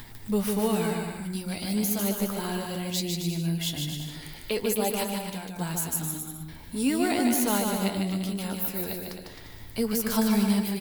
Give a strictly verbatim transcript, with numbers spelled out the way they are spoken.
Before, when you were inside the cloud of energy of the emotion, it was like having dark glasses on. You were inside of it and looking out through it. It was coloring everything.